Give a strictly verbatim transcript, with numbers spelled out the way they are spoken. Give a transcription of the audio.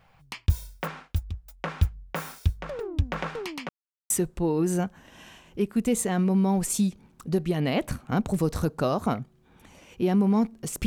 Se pose. Écoutez, c'est un moment aussi de bien-être hein, pour votre corps et un moment spirituel.